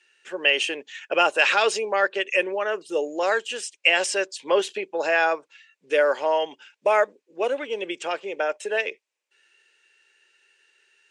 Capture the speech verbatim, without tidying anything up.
information about the housing market and one of the largest assets most people have, their home. Barb, what are we going to be talking about today?